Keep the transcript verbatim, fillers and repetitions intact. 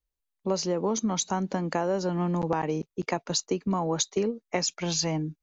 Les llavors no estan tancades en un ovari i cap estigma o estil és present.